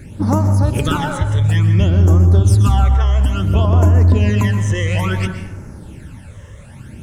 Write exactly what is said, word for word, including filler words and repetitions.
Hochzeit war im Himmel und es war keine Wolke in See.